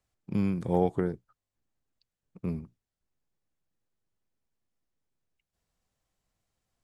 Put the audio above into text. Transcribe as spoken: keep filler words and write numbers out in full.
음, 어, 그래. 음.